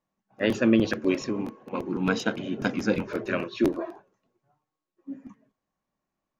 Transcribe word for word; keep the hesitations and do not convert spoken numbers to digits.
Yahise amenyesha polisi mu maguru mashya ihita iza imufatira mu cyuho.